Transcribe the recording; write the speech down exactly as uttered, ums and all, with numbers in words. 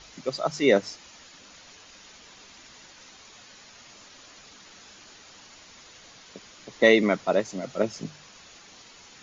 ¿Qué cosas hacías? Ok, me parece, me parece.